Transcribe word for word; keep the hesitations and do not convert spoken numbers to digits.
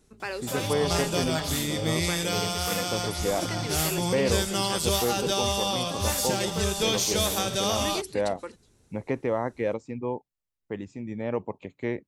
para Sí se usuarios puede como ser feliz, ¿no? En esta sociedad, pero no se puede ser conformista tampoco, que es lo que mencionaba. O sea, no es que te vas a quedar siendo feliz sin dinero, porque es que